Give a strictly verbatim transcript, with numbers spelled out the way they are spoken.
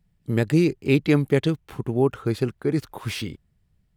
مےٚ گٔیہ A T M پیٹھٕ پھُٹووٹھ حٲصل کٔرتھ خوشی۔